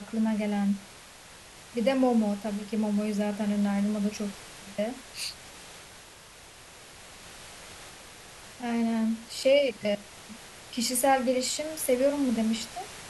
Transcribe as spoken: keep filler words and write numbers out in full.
aklıma gelen. Bir de Momo. Tabii ki Momo'yu zaten önerdim. O da çok iyiydi. Aynen. Şey, e, kişisel gelişim seviyorum mu demiştin?